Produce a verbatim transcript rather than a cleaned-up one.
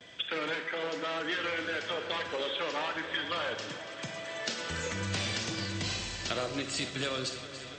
Što je rekao da vjerujem da je to tako, da će raditi zajedno. Radnici pljevali